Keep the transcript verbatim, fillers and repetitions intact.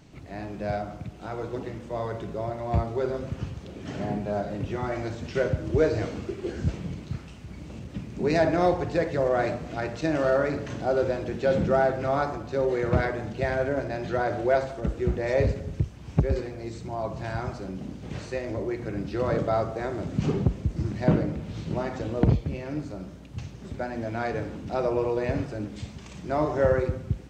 And uh, I was looking forward to going along with him and uh, enjoying this trip with him. We had no particular itinerary other than to just drive north until we arrived in Canada and then drive west for a few days, visiting these small towns and seeing what we could enjoy about them and having lunch in little inns and spending the night in other little inns, and no hurry,